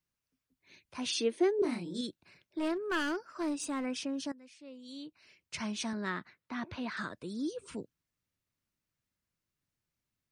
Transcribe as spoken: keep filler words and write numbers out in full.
他十分满意，连忙换下了身上的睡衣，穿上了搭配好的衣服。